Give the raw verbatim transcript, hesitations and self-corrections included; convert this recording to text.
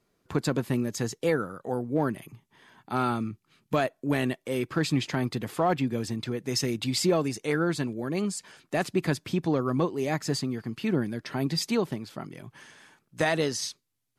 puts up a thing that says error or warning. Um, but when a person who's trying to defraud you goes into it, they say, do you see all these errors and warnings? That's because people are remotely accessing your computer and they're trying to steal things from you. That is